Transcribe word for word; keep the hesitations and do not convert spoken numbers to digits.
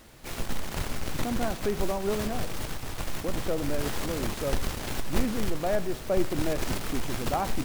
Sometimes people don't really know what to tell them that it's believed. So using the Baptist Faith and Message, which is a document